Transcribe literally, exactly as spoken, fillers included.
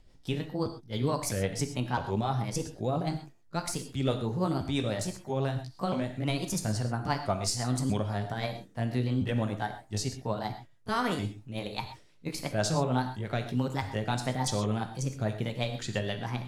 kirkuu ja juoksee sitten kaatuu maahan ja sitten kuolee. Kaksi piiloutuu huonoon piiloon ja sitten kuolee. Kolme menee itsestään selvään paikkaan, missä on se murhaaja tai tämän tyylin demoni tai ja sitten kuolee. Tai neljä. Yksi vetää soolona ja kaikki muut lähtee kans vetää soolona ja sitten kaikki tekee yksitellen vähemmän.